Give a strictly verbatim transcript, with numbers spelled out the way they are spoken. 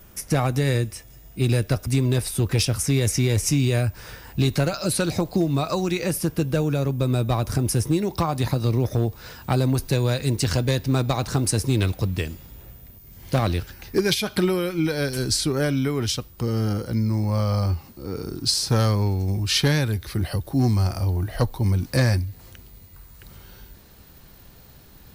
استعداد إلى تقديم نفسه كشخصية سياسية لترأس الحكومة أو رئاسة الدولة ربما بعد خمس سنين، وقاعد يحضر روحه على مستوى انتخابات ما بعد خمس سنين القدام. تعليقك؟ إذا شق السؤال الأول شق أنه سأشارك في الحكومة أو الحكم الآن،